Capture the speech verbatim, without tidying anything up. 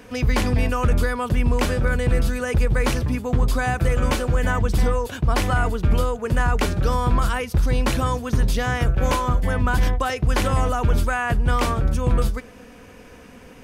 Reunion, all the grandmas be moving, running in three-legged races. People with craft, they losing. When I was two, my slide was blue. When I was gone, my ice cream cone was a giant one. When my bike was all I was riding on, jewelry.